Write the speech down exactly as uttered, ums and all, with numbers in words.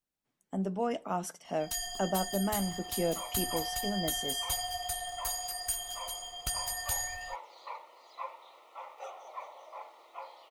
and the boy asked her about the man who cured people's illnesses.